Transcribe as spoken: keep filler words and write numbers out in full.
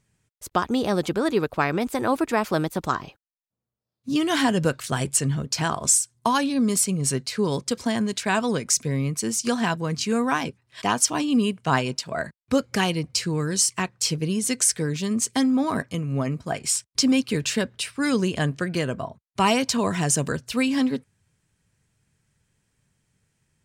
SpotMe eligibility requirements and overdraft limits apply. You know how to book flights and hotels. All you're missing is a tool to plan the travel experiences you'll have once you arrive. That's why you need Viator. Book guided tours, activities, excursions, and more in one place to make your trip truly unforgettable. Viator has over three hundred